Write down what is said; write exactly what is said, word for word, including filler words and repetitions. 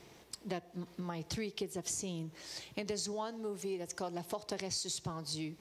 that my three kids have seen. And there's one movie that's called La Forteresse Suspendue.